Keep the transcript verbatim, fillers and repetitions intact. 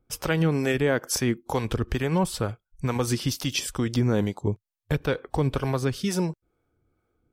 Распространенные реакции контрпереноса на мазохистическую динамику – это контрмазохизм,